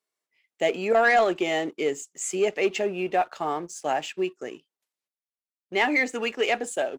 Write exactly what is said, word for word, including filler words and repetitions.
That U R L again is cfhou.com slash weekly. Now here's the weekly episode.